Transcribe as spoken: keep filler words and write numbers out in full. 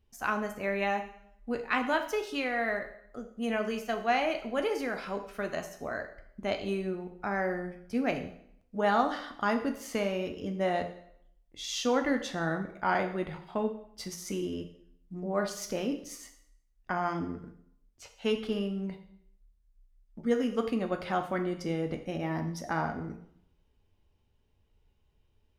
on this area. I'd love to hear, you know, Lisa, what what is your hope for this work that you are doing? Well, I would say in the shorter term, I would hope to see more states um, taking, really looking at what California did and um,